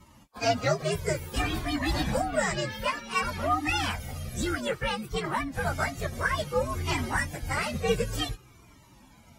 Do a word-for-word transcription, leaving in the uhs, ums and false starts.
And don't miss the seriously really cool run in Scout Battle Pool Map. You and your friends can run from a bunch of fly pools, and lots of times there's a chick